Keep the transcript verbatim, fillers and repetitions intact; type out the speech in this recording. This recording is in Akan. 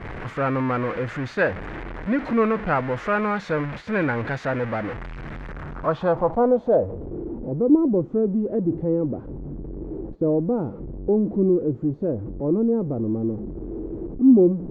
abofra no ma no efiri sɛ ne kunu no pɛ abofra no asɛm sene nankasa ne ba no ɔhyɛ papa no sɛ ɔbɛma abofra bi adi kan aba sɛ ɔba a onkunu efiri sɛ ɔno ne aba no ma no mmom